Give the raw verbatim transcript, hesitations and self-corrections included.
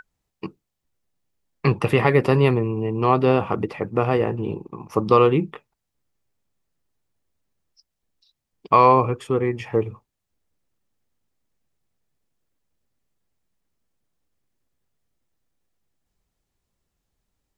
انت في حاجة تانية من النوع ده حب- بتحبها يعني مفضلة ليك؟ اه، هيكسو ريدج حلو.